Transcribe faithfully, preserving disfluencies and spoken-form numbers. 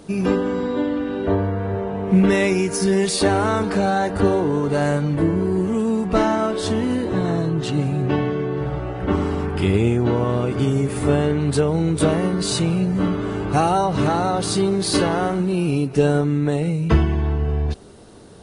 每一次想开口，但不如保持安静。给我一分钟专心，好好欣赏你的美。